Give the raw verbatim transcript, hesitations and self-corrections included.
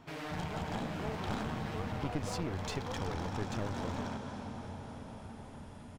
He could see her tiptoeing with her telephone.